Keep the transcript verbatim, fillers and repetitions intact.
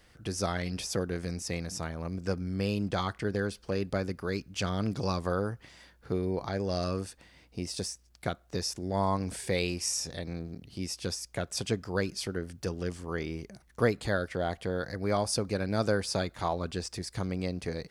designed sort of insane asylum. The main doctor there is played by the great John Glover, who I love. He's just got this long face, and he's just got such a great sort of delivery, great character actor. And we also get another psychologist who's coming into